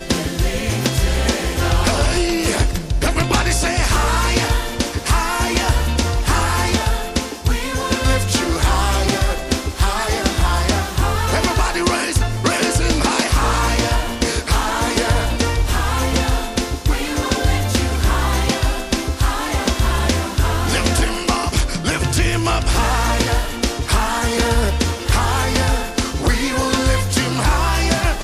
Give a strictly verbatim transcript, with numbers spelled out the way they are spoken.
Hey, everybody say higher, higher, higher. We will lift you higher, higher, higher, higher. Everybody raise, raise him high, higher, higher, higher. We will lift you higher, higher, higher, higher. Lift him up, lift him up higher, higher, higher. We will lift him higher.